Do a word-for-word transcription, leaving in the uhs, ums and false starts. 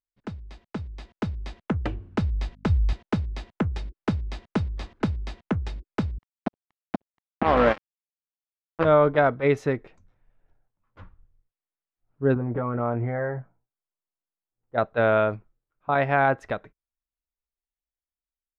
Alright. So got basic rhythm going on here. Got the hi-hats, got the